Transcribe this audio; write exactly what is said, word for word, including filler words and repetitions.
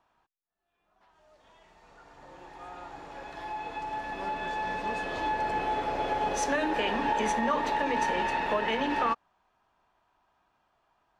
Smoking is not permitted on any part.